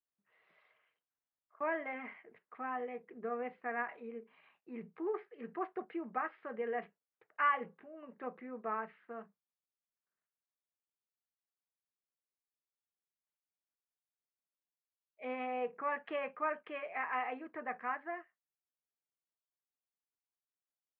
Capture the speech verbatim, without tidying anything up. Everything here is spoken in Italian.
Quale quale dove sarà il il pus il posto più basso della ah, il punto più basso. E qualche qualche a a aiuto da casa?